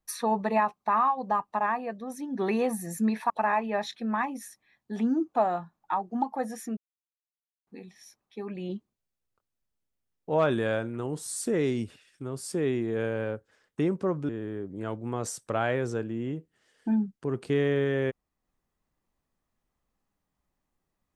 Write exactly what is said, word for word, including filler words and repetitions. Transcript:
sobre a tal da Praia dos Ingleses, me fala praia, acho que mais limpa, alguma coisa assim, eles, que eu li. Olha, não sei, não sei. É, tem um problema em algumas praias ali, Hum. porque